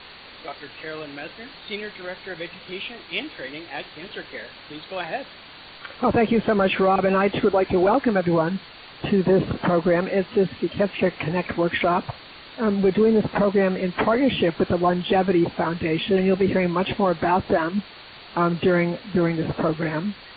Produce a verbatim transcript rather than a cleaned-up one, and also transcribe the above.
Doctor Carolyn Messner, Senior Director of Education and Training at Cancer Care. Please go ahead. Well, thank you so much, Rob, and I too would like to welcome everyone to this program. It's this Cancer Connect workshop. Um, we're doing this program in partnership with the Longevity Foundation, and you'll be hearing much more about them um, during, during this program.